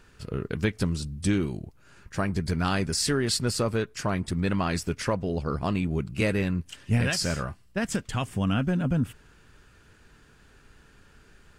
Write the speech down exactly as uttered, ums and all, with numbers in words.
uh, victims do, trying to deny the seriousness of it, trying to minimize the trouble her honey would get in, yeah, et cetera. That's a tough one. I've been, I've been.